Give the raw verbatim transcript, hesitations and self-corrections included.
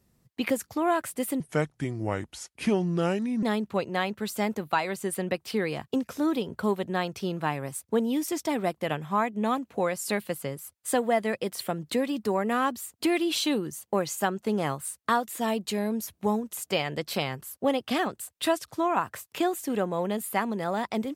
Because Clorox disinfecting wipes kill ninety-nine point nine percent of viruses and bacteria, including covid nineteen virus, when used as directed on hard, non-porous surfaces. So whether it's from dirty doorknobs, dirty shoes, or something else, outside germs won't stand a chance. When it counts, trust Clorox. Kill Pseudomonas, Salmonella, and